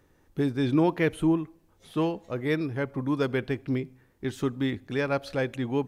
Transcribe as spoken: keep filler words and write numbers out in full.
There is no capsule, so again have to do the betectomy. It should be clear up slightly, go